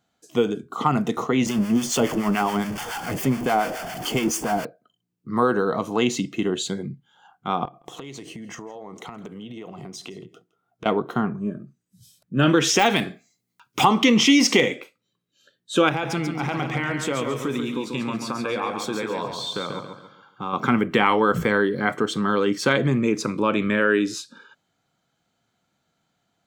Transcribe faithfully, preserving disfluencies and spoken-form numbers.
the, the kind of the crazy news cycle we're now in, I think that case, that murder of Laci Peterson, uh, plays a huge role in kind of the media landscape that we're currently in. Number seven, pumpkin cheesecake. So I had some. I had my parents over for the Eagles game on Sunday. Obviously, they lost, so uh, kind of a dour affair after some early excitement. Made some Bloody Marys.